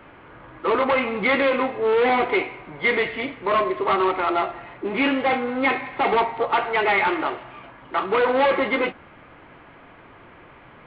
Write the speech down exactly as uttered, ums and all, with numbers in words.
loolu mooy ngëneelu woote jëme ci borom bi subhanahu wa taala ngir nga ñag sa bopp ak ña ngay àndal ndax booy woote jëme